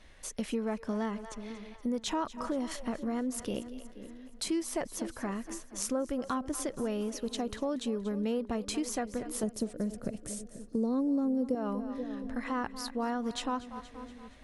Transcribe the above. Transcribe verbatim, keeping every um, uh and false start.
If you recollect, in the chalk cliff at Ramsgate, two sets of cracks, sloping opposite ways, which I told you were made by two separate sets of earthquakes, long, long ago, perhaps while the chalk